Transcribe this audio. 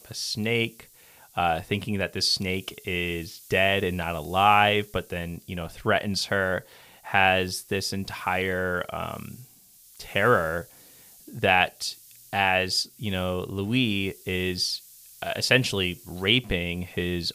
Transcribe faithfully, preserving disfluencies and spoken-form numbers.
a snake, uh, thinking that this snake is dead and not alive, but then, you know, threatens her, has this entire um, terror that as, you know, Louis is essentially raping his